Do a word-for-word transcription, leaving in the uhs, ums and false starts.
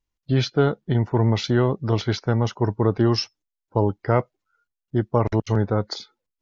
Llista i informació dels sistemes corporatius pel cap i per les unitats.